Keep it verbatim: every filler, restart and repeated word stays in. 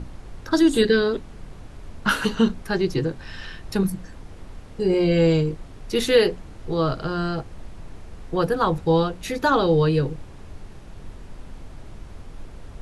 他就觉得，他就觉得这么对，就是我呃，我的老婆知道了我有